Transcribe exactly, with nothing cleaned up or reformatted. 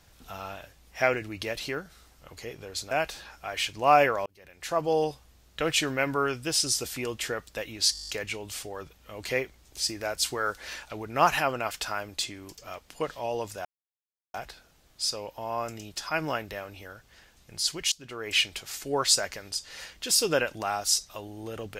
Uh, how did we get here? Okay, there's that. I should lie or I'll get in trouble. Don't you remember? This is the field trip that you scheduled for. Okay, see, that's where I would not have enough time to uh, put all of that. So on the timeline down here, and switch the duration to four seconds, just so that it lasts a little bit